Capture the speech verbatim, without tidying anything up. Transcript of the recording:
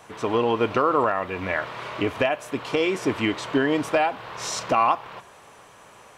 It's a little of the dirt around in there. If that's the case, if you experience that, stop.